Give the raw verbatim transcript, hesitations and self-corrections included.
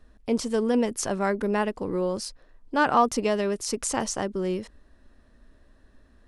into the limits of our grammatical rules, not altogether with success, I believe.